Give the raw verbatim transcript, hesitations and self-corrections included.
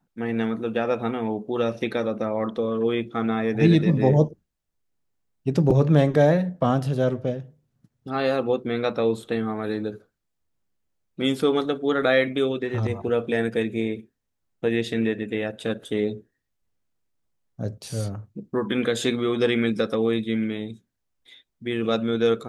महीना मतलब ज्यादा था ना, वो पूरा सिखाता था, और तो और वही खाना ये दे भाई ये तो देते थे। बहुत ये तो बहुत महंगा है, पाँच हजार रुपये। हाँ यार, बहुत महंगा था उस टाइम हमारे इधर। मीन्स वो मतलब पूरा डाइट भी वो देते थे, हाँ। पूरा प्लान करके सजेशन देते थे अच्छे अच्छे। अच्छा। प्रोटीन का शेक भी उधर ही मिलता था, वही जिम में। फिर बाद में उधर